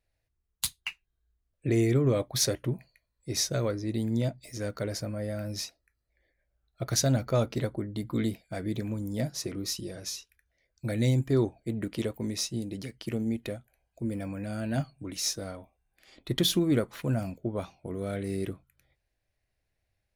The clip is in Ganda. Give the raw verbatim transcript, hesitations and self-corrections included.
Leero Lwakusatu essaawa ziri nnya ez'akalasamayanzi. Akasana kaakira ku ddiguli abiri mu nnya Selusiyasi nga n'empewo eddukira ku misinde gya kilomita kkumi na munaana buli ssaawa. Tetusuubira kufuna nkuba olwaleero.